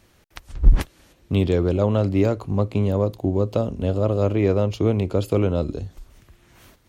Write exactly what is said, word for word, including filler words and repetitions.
Nire belaunaldiak makina bat kubata negargarri edan zuen ikastolen alde.